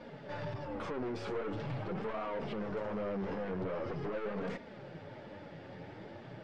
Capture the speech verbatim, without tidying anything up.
crease with the brow thing going on and uh, the blade on the